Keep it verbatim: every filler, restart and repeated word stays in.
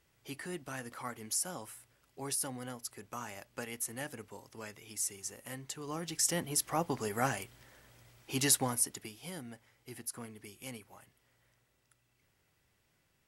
He could buy the card himself, or someone else could buy it, but it's inevitable the way that he sees it, and to a large extent he's probably right. He just wants it to be him if it's going to be anyone.